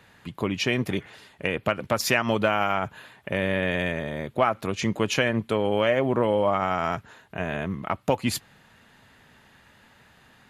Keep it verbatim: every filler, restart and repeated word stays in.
piccoli centri, eh, pa- passiamo da eh, quattrocento cinquecento euro a, eh, a pochi